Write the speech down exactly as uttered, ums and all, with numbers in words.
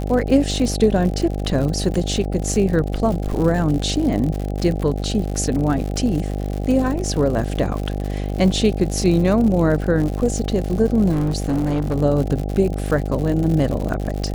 or if she stood on tiptoe so that she could see her plump, round chin, dimpled cheeks, and white teeth, the eyes were left out, and she could see no more of her inquisitive little nose than lay below the big freckle in the middle of it.